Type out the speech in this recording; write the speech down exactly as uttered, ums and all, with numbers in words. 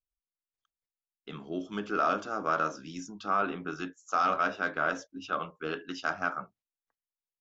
Im Hochmittelalter war das Wiesental im Besitz zahlreicher geistlicher und weltlicher Herren.